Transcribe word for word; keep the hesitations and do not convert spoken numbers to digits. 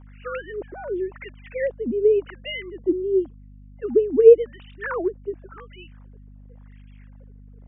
Frozen failures could scarcely be made to bend at the knee, and we waded the snow with difficulty.